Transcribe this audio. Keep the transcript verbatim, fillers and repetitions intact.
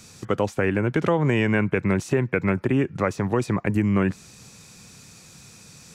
Потолстая Елена Петровна, И Н Н пять ноль семь пять ноль три два семь восемь один ноль.